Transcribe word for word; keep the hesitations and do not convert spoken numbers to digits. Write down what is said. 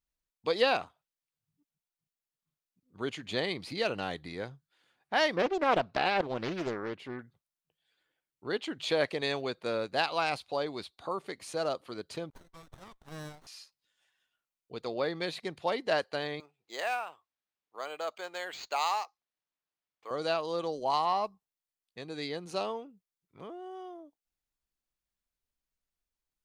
But yeah, Richard James, he had an idea. Hey, maybe not a bad one either, Richard. Richard checking in with the that last play was perfect setup for the Tim pass. With the way Michigan played that thing. Yeah. Run it up in there, stop. Throw that little lob into the end zone. Well,